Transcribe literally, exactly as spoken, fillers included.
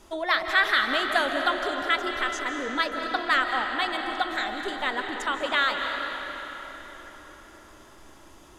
รู้ล่ะถ้าหาไม่เจอคุณต้องคืนค่าที่พักฉันหรือไม่คุณก็ต้องลาออกไม่งั้นคุณต้องหาวิธีการรับผิดชอบให้ได้